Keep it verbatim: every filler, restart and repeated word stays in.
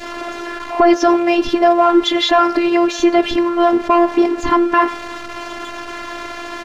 汇总媒体的网址上对游戏的评论褒贬参半。